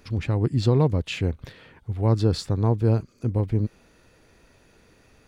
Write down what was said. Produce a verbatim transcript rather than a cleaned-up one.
musiały izolować się. Władze stanowe bowiem